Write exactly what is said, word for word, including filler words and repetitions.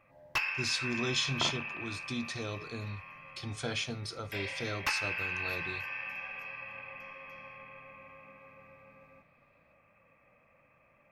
This relationship was detailed in Confessions of a Failed Southern Lady.